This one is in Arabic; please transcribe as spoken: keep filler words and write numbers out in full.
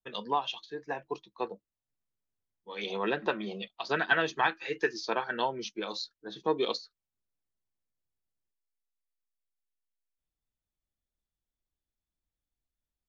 من اضلاع شخصيه لاعب كره القدم. يعني ولا انت يعني اصلا انا انا مش معاك في حته الصراحه ان هو مش بيأثر، انا شايف إن هو بيأثر.